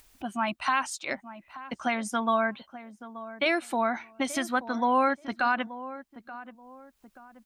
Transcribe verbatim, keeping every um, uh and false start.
of my pasture, declares the Lord. Therefore, this is what the Lord, the God of